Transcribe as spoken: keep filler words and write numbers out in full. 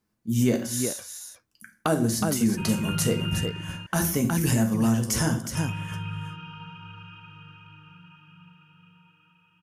Yes. Yes. I listened I to your demo tape. tape. I think I you think have a lot of talent. talent.